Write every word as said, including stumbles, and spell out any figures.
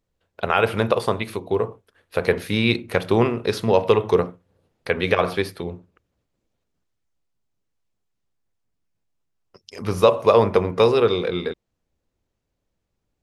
انا عارف ان انت اصلا ليك في الكوره، فكان في كرتون اسمه ابطال الكره، كان بيجي على سبيس تون. بالظبط بقى، وانت منتظر ال... ال...